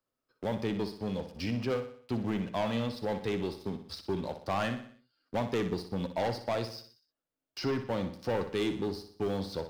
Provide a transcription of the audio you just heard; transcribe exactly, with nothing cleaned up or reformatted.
one tablespoon of ginger, two green onions, one tablespoon of thyme, one tablespoon of allspice, three point four tablespoons of